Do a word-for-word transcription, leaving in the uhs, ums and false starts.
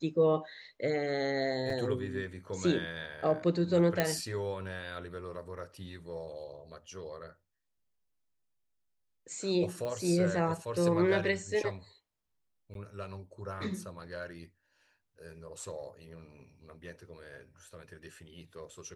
dico... E tu lo Eh, vivevi sì, ho come potuto una notare. pressione a livello lavorativo maggiore? O Sì, sì, forse, o forse esatto, una magari, pressione. diciamo, un- la noncuranza, magari, eh, non lo so, in un, un ambiente come giustamente definito,